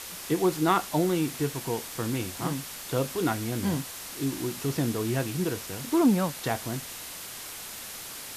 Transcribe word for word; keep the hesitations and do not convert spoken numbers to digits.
It was not only difficult for me. 음. 어? 저뿐 아니면 음. 조쌤도 이해하기 힘들었어요. 그럼요. Jacqueline.